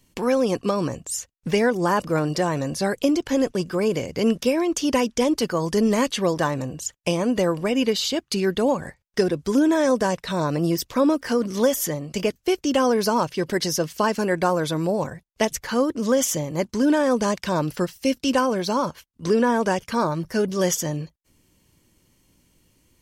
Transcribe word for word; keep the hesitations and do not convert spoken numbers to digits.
brilliant moments. Their lab-grown diamonds are independently graded and guaranteed identical to natural diamonds, and they're ready to ship to your door. Go to Blue Nile dot com and use promo code LISTEN to get fifty dollars off your purchase of five hundred dollars or more. That's code LISTEN at Blue Nile dot com for fifty dollars off. Blue Nile dot com, code LISTEN.